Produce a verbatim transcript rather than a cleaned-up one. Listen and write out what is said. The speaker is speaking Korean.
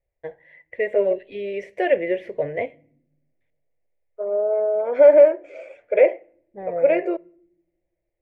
그래서 이 숫자를 믿을 수가 없네. 아, 그래? 아, 어, 그래도